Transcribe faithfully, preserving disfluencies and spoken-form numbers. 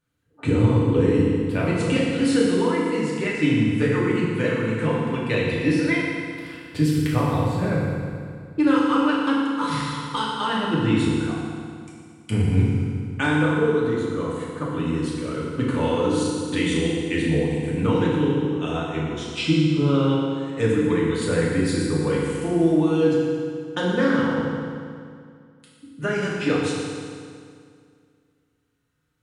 Golly. I mean, it's get, listen, life is getting very, very complicated, isn't it? It is for cars, yeah. You know, I went, I, I, I have a diesel car. Mm-hmm. And I bought the diesel car a couple of years ago because diesel is more economical, uh, it was cheaper, everybody was saying this is the way forward. And now, they have just